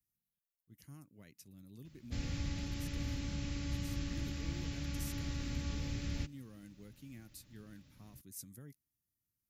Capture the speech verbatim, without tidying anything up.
We can't wait to learn a little bit more about this game. It's really all about discovering the world on your own, working out your own path with some very